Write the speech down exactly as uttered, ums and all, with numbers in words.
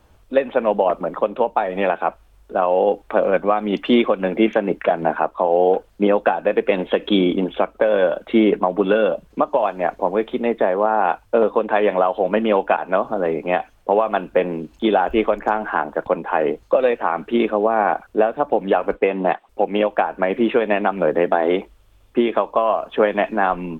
เล่นสโนว์บอร์ดเหมือนคนทั่วไปนี่แหละครับแล้วเผอิญว่ามีพี่คนหนึ่งที่สนิทกันนะครับเขามีโอกาสได้ไปเป็นสกีอินสตรัคเตอร์ที่เมาท์บูเลอร์เมื่อก่อนเนี่ยผมก็คิดในใจว่าเออคนไทยอย่างเราคงไม่มีโอกาสเนาะอะไรอย่างเงี้ยเพราะว่ามันเป็นกีฬาที่ค่อนข้างห่างจากคนไทยก็เลยถามพี่เขาว่าแล้วถ้าผมอยากไปเป็นเนี่ยผมมีโอกาสไหมพี่ช่วยแนะนำหน่อยได้ไหมพี่เขาก็ช่วยแนะน